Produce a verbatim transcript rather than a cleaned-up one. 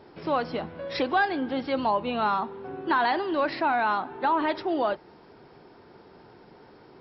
坐去，谁惯了你这些毛病啊？哪来那么多事儿啊？然后还冲我。